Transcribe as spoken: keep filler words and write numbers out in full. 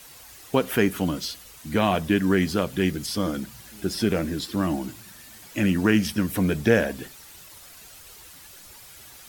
What faithfulness! God did raise up David's son to sit on his throne, and he raised him from the dead.